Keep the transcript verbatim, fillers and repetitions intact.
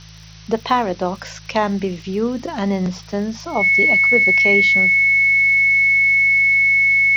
The paradox can be viewed an instance of the equivocation theorem.